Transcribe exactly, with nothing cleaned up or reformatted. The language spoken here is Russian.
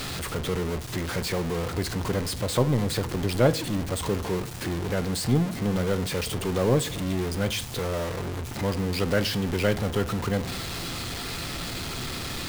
в которой вот ты хотел бы быть конкурентоспособным и всех побеждать, и поскольку ты рядом с ним, ну, наверное, тебе что-то удалось, и, значит, можно уже дальше не бежать на той конкурент.